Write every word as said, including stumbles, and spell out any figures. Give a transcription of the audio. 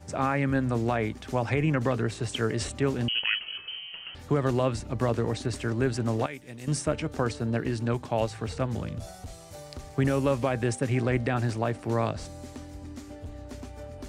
I am in the light, while hating a brother or sister is still in. Whoever loves a brother or sister lives in the light, and in such a person there is no cause for stumbling. We know love by this, that he laid down his life for us.